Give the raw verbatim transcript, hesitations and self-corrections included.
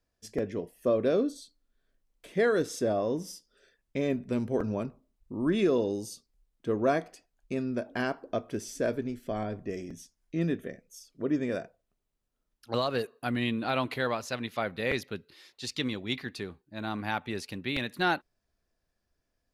schedule photos, carousels, and the important one, reels, direct in the app up to seventy-five days in advance. What do you think of that? I love it. I mean, I don't care about seventy-five days, but just give me a week or two and I'm happy as can be. And it's not